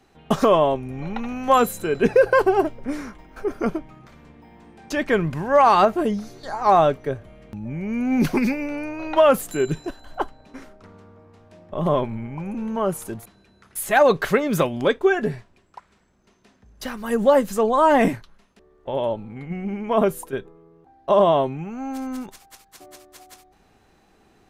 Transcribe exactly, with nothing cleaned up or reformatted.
Oh, mustard. Chicken broth. Yuck. Mustard. Oh, mustard. Sour cream's a liquid? Yeah, my life's a lie. Oh, mustard. Oh,